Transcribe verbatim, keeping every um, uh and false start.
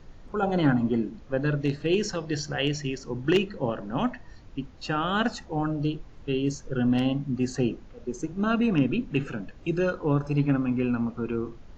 അപ്പോൾ അങ്ങനെയാണെങ്കിൽ whether the face of the slice is oblique or not, the charge on the face remain the same. The sigma b may be different. ഇത് ഓർത്തിരിക്കണമെങ്കിൽ നമുക്കൊരു